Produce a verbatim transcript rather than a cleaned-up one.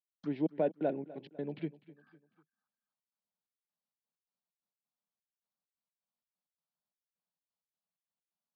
Je ne joue pas de la longueur du play non plus.